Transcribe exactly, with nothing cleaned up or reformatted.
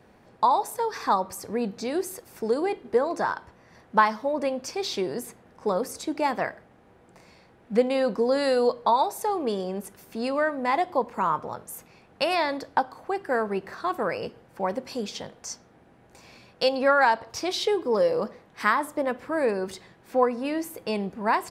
also helps reduce fluid buildup by holding tissues close together. The new glue also means fewer medical problems and a quicker recovery for the patient. In Europe, tissue glue has been approved for use in breast